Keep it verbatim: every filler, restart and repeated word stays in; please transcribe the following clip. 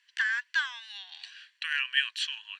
达到哦。对啊，没有错哦，